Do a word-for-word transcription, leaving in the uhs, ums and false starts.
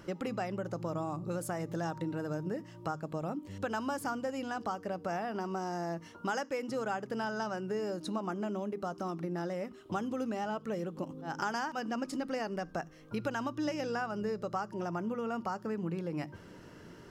எப்படி பயன்படுத்த போகிறோம் விவசாயத்தில் அப்படின்றத வந்து பார்க்க போகிறோம். இப்போ நம்ம சந்ததியெலாம் பார்க்குறப்ப நம்ம மழை பெஞ்சு ஒரு அடுத்த நாள்லாம் வந்து சும்மா மண்ணை நோண்டி பார்த்தோம் அப்படின்னாலே மண்புழு மேலாப்பில் இருக்கும். ஆனால் நம்ம சின்ன பிள்ளையாக இருந்தப்ப இப்போ நம்ம பிள்ளைகள்லாம் வந்து இப்போ பார்க்குங்களா மண்புழுவெல்லாம் பார்க்கவே முடியலைங்க.